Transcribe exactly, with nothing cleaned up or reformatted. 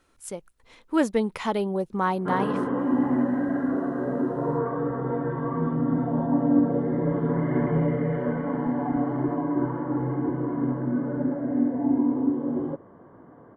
Sixth, who has been cutting with my knife?